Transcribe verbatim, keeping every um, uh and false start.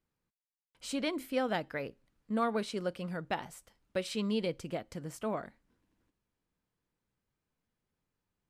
She didn't feel that great, nor was she looking her best, but she needed to get to the store.